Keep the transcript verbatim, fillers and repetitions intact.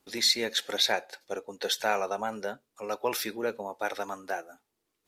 Judici expressat per contestar a la demanda en la qual figura com a part demandada.